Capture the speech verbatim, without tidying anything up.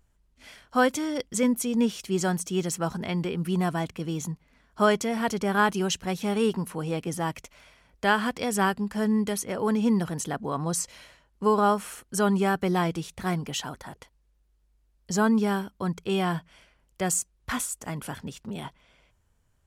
Heute sind sie nicht wie sonst jedes Wochenende im Wienerwald gewesen. Heute hatte der Radiosprecher Regen vorhergesagt. Da hat er sagen können, dass er ohnehin noch ins Labor muss, worauf Sonja beleidigt reingeschaut hat. Sonja und er, das passt einfach nicht mehr.